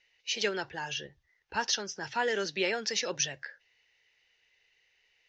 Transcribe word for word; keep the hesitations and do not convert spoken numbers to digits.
Siedział na plaży, patrząc na fale rozbijające się o brzeg.